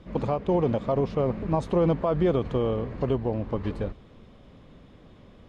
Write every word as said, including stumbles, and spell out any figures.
Подготовлены, хороший настрой на победу, то по-любому победят.